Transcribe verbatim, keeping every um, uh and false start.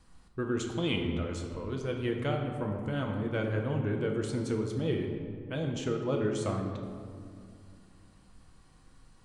Rivers claimed, I suppose, that he had gotten it from a family that had owned it ever since it was made, and showed letters signed